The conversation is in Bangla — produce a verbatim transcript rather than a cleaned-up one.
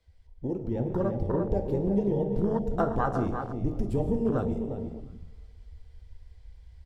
ওর ব্যায়াম করার ধরনটা কেমন জানি অদ্ভুত আর বাজে, দেখতে জঘন্য লাগে।